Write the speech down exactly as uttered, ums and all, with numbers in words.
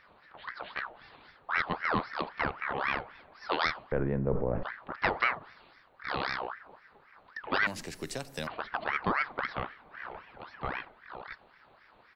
Perdiendo por ahí. Tenemos que escucharte, ¿no?